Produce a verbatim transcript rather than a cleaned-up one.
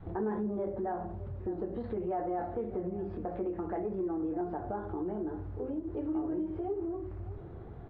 À Marinette, là, je ne sais plus ce que j'y avais appris, c'était venu ici, parce que les Cancalaises, ils l'ont des dents, ça part quand même. Hein. Oui, et vous le ah, connaissez, oui. vous